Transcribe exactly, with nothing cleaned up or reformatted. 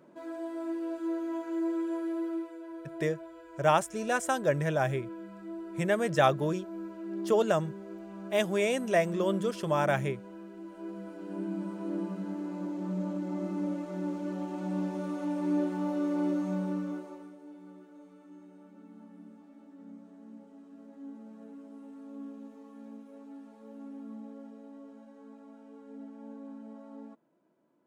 रासलीला सां ॻंढियल आहे। हिन में जागोई, चोलम ऐं हुयेन लैंगलोन जो शुमार आहे।